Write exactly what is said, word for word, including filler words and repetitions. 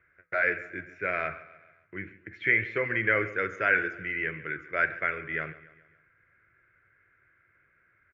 Uh, it's it's uh, we've exchanged so many notes outside of this medium, but it's glad to finally be on.